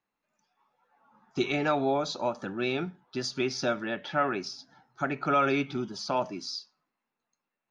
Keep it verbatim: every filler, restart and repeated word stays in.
The inner walls of the rim display several terraces, particularly to the southeast.